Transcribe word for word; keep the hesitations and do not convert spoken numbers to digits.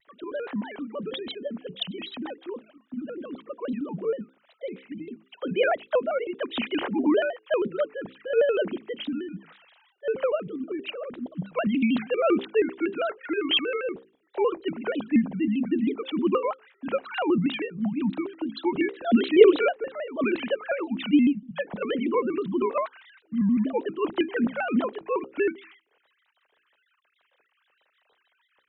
która znajdzie że siedemset trzydzieści metrów. Został spokojnie mogłem. W tej chwili odbierać towar i to przyspiesza w ogóle cały proces logistyczny. Prowadzą mój przełącz odkładzi listę z tej pytań, kurczę względy, gdy nigdy w niego przebudowa. Zapchałyby się, mówią tu w tej słowie, a myślę, że raz tak mają mamy przytemkają, czyli tak to będzie wolnym rozbudowa. Miał te porty, jak miał te porty.